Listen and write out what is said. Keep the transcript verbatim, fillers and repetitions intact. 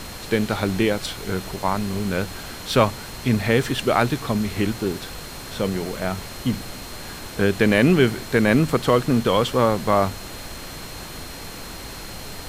den, der har lært øh, Koranen udenad. Så en hafiz vil aldrig komme i helvedet, som jo er ild. Øh, den, anden, den anden fortolkning, der også var, var